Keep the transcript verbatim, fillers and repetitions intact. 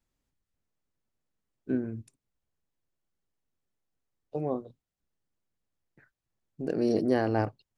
Ừ, đúng rồi. Tại vì ở nhà làm